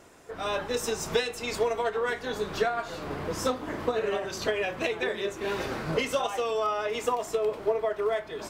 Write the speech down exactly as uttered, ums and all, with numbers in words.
Uh, this is Vince, he's one of our directors, and Josh is somewhere playing on this train, I think. There he is. He's also, uh, he's also one of our directors.